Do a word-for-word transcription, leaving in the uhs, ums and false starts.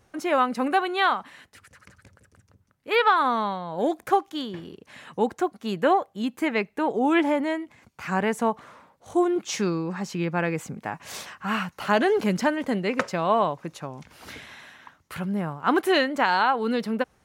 번치의 왕 정답은요. 일 번 옥토끼. 옥토끼도 이태백도 올해는 달에서 혼추 하시길 바라겠습니다. 아, 달은 괜찮을 텐데 그쵸? 그쵸? 부럽네요. 아무튼 자 오늘 정답